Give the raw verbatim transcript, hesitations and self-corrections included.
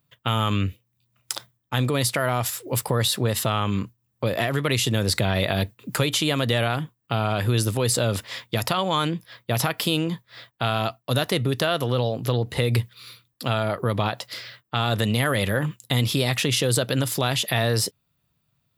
Um, I'm going to start off, of course, with um, everybody should know this guy, uh, Koichi Yamadera, uh, who is the voice of Yatta-wan, Yatta King, uh, Odate Buta, the little little pig uh, robot, uh, the narrator, and he actually shows up in the flesh as